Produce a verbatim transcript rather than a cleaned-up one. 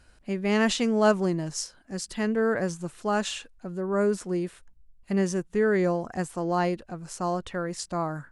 a vanishing loveliness, as tender as the flush of the rose leaf and as ethereal as the light of a solitary star.